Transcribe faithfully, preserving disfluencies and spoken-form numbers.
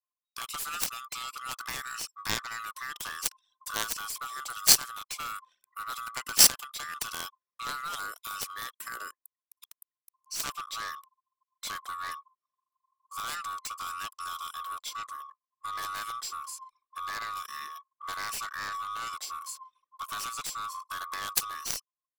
Participants engage with others, babbling or characters, classes one hundred seventy-two, reading the book of Second John today, learn more as Matt Carter. Second John, Chapter one. Reminder to the elect lady and her children, when they live in truth, and not in the error, but as the error who know the truth, because of the truth that abides in us.